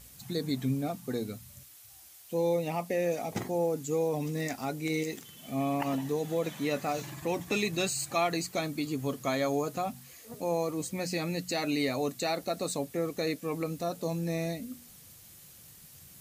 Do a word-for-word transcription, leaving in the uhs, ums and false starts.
Display भी ढूंढना पड़ेगा। तो यहाँ पे आपको जो हमने आगे दो बोर्ड किया था, टोटली दस कार्ड इसका एम पी जी फोर का आया हुआ था और उसमें से हमने चार लिया और चार का तो सॉफ्टवेयर का ही प्रॉब्लम था, तो हमने